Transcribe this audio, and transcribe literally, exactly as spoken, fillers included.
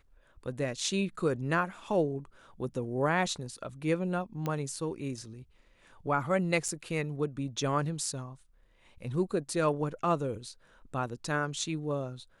but that she could not hold with the rashness of giving up money so easily, while her next of kin would be John himself, and who could tell what others, by the time she was